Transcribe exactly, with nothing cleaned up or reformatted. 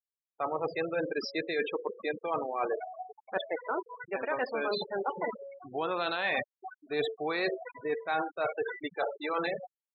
Estamos haciendo entre siete y ocho por ciento anuales. Perfecto. Yo creo que es un buen porcentaje. Bueno, Danae, después de tantas explicaciones,